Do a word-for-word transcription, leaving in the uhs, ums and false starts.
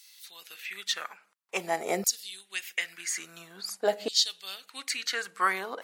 for the future. In an interview with N B C News, Lakeisha Burke, who teaches Braille